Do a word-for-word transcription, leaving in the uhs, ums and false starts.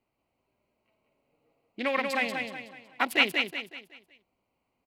You know what I'm saying? I'm saying